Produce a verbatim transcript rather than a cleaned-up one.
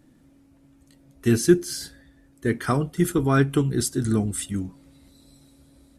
Der Sitz der County-Verwaltung ist in Longview.